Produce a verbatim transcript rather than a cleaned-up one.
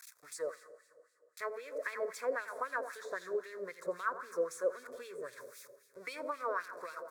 So. Dann nehmt einen Teller voller frischer Nudeln mit Tomatensauce und Käse. Bevo no acqua.